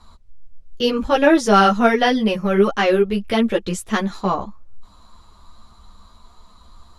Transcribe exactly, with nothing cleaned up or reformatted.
ইম্ফলৰ জৱাহৰলাল নেহৰু আয়ুৰ্বিজ্ঞান প্ৰতিষ্ঠান শ